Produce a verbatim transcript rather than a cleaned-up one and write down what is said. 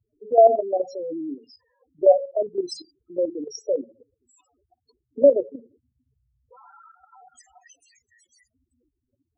The God I'm not saying is that I'm just making a statement. Another thing.